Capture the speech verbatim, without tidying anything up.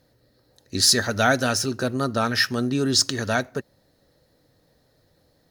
اس سے ہدایت حاصل کرنا دانشمندی اور اس کی ہدایت پر